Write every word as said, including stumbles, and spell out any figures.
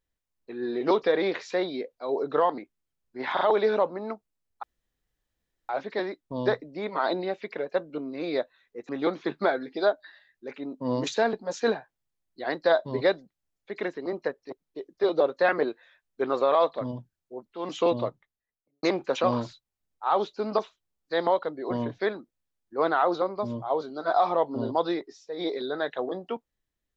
اللي له تاريخ سيء او اجرامي بيحاول يهرب منه. على فكره دي ده دي مع ان هي فكره تبدو ان هي مليون فيلم قبل كده، لكن م. مش سهل تمثلها. يعني انت م. بجد فكره ان انت تقدر تعمل بنظراتك م. وبتون صوتك م. ان انت شخص م. عاوز تنضف، زي ما هو كان بيقول م. في الفيلم، اللي هو انا عاوز انضف، م. عاوز ان انا اهرب من م. الماضي السيء اللي انا كونته،